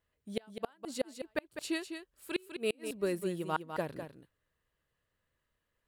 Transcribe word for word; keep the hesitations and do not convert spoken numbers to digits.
یتھ جایہِ پٮ۪ٹھ چھِ فری نیز بٲزی یوان کرنہٕ۔